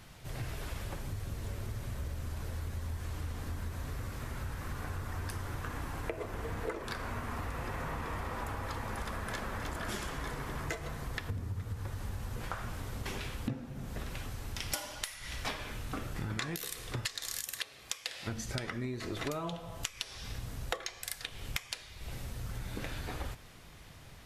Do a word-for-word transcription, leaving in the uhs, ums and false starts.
Let's tighten these as well.